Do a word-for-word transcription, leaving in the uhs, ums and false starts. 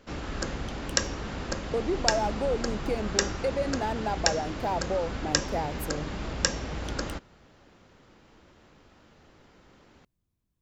Obi gbara goolu nke mbụ ebe Nnanna gbara nke abụọ na nke atọ.